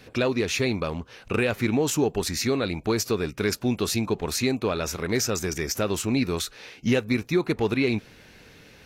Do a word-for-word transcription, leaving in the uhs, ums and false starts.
Claudia Sheinbaum reafirmó su oposición al impuesto del tres punto cinco por ciento a las remesas desde Estados Unidos y advirtió que podría